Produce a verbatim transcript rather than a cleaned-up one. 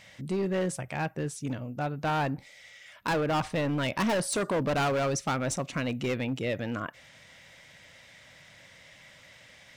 do this. I got this, you know, da da da. And I would often like, I had a circle, but I would always find myself trying to give and give and not.